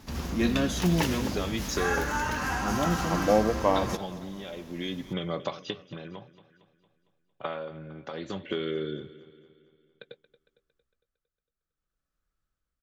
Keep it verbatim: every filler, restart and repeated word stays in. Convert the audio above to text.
옛날 스무 명 d'invite, c'est pas mal Un bon ça. A repas. grandi, a évolué, du coup même à partir finalement. Euh, par exemple, euh,